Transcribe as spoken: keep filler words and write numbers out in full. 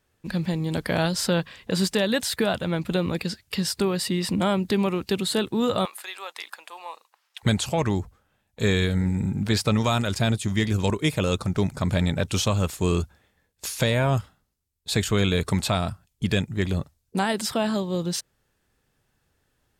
kampagnen at gøre, så jeg synes, det er lidt skørt, at man på den måde kan, kan stå og sige sådan, nå, det, må du, det er du selv ude om, fordi du har delt kondomer ud. Men tror du, øh, hvis der nu var en alternativ virkelighed, hvor du ikke har lavet kondomkampagnen, at du så havde fået færre seksuelle kommentarer i den virkelighed? Nej, det tror jeg havde været det.